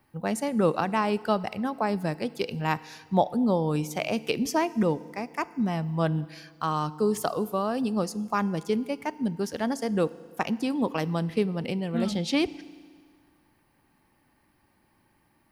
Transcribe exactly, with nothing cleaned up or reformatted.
Quan sát được ở đây cơ bản nó quay về cái chuyện là mỗi người sẽ kiểm soát được cái cách mà mình ờ, cư xử với những người xung quanh, và chính cái cách mình cư xử đó nó sẽ được phản chiếu ngược lại mình khi mà mình in a relationship.